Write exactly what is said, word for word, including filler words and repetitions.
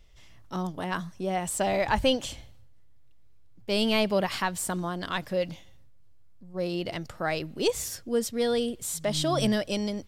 Oh, wow. Yeah. So I think being able to have someone I could read and pray with was really special mm. in a, in